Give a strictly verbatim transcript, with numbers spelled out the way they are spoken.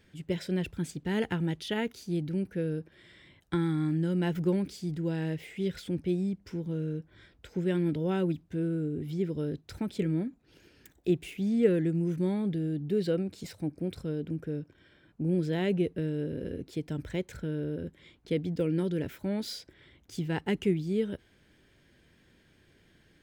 du personnage principal, Ahmad Shah, qui est donc euh, un homme afghan qui doit fuir son pays pour euh, trouver un endroit où il peut vivre euh, tranquillement. Et puis euh, le mouvement de deux hommes qui se rencontrent, euh, donc euh, Gonzague, euh, qui est un prêtre euh, qui habite dans le nord de la France, qui va accueillir